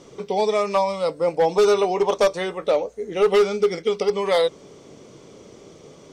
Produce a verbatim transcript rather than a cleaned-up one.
ತೊಗೊಂಡ್ರೆ ನಾವು ಬಾಂಬೆದೆಲ್ಲ ಓಡಿ ಬರ್ತಾ ಅಂತ ಹೇಳ್ಬಿಟ್ಟು ಇಡಬೇಡಿ ತೆಗೆದು ನೋಡಿ